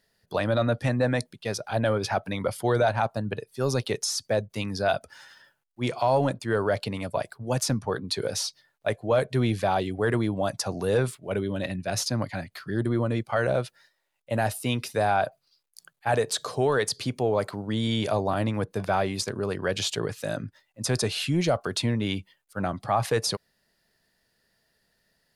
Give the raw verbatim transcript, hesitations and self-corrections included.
blame it on the pandemic because I know it was happening before that happened, but it feels like it sped things up. We all went through a reckoning of like, what's important to us? Like, what do we value? Where do we want to live? What do we want to invest in? What kind of career do we want to be part of? And I think that at its core, it's people like realigning with the values that really register with them. And so it's a huge opportunity for nonprofits